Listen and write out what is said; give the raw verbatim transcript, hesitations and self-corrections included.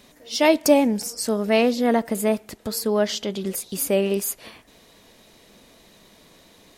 Schai temps survescha la casetta persuosta dils isegls.